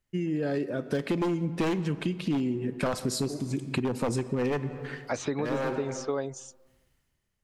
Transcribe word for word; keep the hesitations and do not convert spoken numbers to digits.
E aí, até que ele entende o que, que aquelas pessoas queriam fazer com ele. As segundas é... intenções.